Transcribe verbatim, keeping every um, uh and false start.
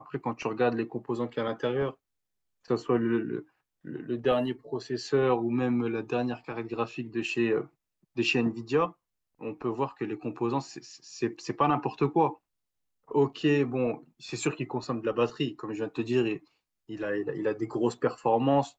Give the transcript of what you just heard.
Après, quand tu regardes les composants qu'il y a à l'intérieur, que ce soit le, le, le dernier processeur ou même la dernière carte graphique de chez, de chez Nvidia, on peut voir que les composants, c'est, c'est, c'est pas n'importe quoi. Ok, bon, c'est sûr qu'il consomme de la batterie. Comme je viens de te dire, il, il, a, il, a, il a des grosses performances.